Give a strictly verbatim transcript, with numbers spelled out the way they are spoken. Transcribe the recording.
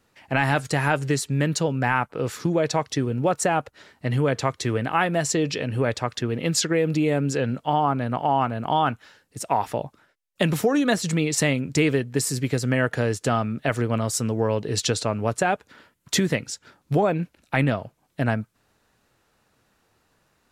And I have to have this mental map of who I talk to in WhatsApp and who I talk to in iMessage and who I talk to in Instagram D Ms and on and on and on. It's awful. And before you message me saying, David, this is because America is dumb, everyone else in the world is just on WhatsApp, two things. One, I know, and I'm